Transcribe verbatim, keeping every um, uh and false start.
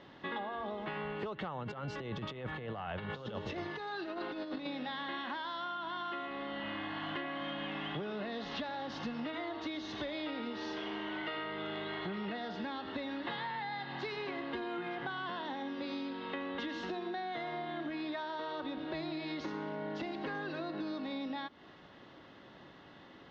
Oh. Phil Collins on stage at J F K Live in Philadelphia. Take a look at me now. Well, there's just an empty space, and there's nothing left here to remind me. Just the memory of your face. Take a look at me now.